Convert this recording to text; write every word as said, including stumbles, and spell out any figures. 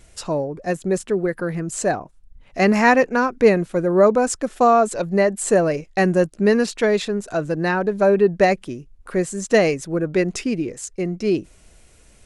household as Mister Wicker himself, and had it not been for the robust guffaws of Ned Cilley and the ministrations of the now devoted Becky, Chris's days would have been tedious indeed.